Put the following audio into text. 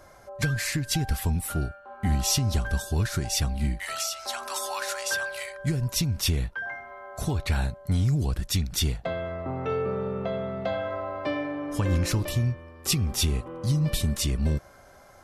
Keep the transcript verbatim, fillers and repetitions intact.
让世界的丰富与信仰的活水相遇，与信仰的活水相遇。愿境界扩展你我的境界。欢迎收听境界音频节目。